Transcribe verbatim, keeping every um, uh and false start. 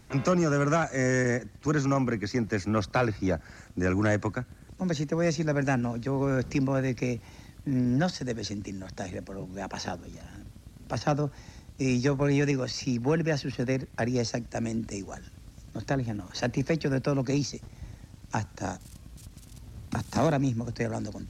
Antonio, de verdad, eh, ¿tú eres un hombre que sientes nostalgia de alguna época? Hombre, si te voy a decir la verdad, no. Yo estimo de que no se debe sentir nostalgia por lo que ha pasado ya. Pasado, y yo, porque yo digo, si vuelve a suceder, haría exactamente igual. Nostalgia no. Satisfecho de todo lo que hice hasta, hasta ahora mismo que estoy hablando contigo.